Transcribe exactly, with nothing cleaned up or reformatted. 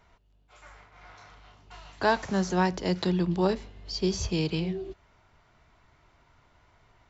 как назвать эту любовь все серии